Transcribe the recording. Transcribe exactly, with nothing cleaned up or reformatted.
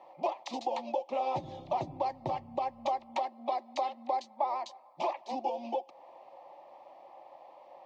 Bad to bumbo clad. Bad, bad, bad, bad, bad, bad, bad, bad, bad, bad. Bad to bumbo.